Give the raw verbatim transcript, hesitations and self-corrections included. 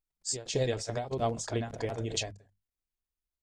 Si accede al sagrato da una scalinata creata di recente.